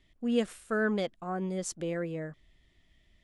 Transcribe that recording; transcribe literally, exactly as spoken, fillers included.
We affirm it on this barrier.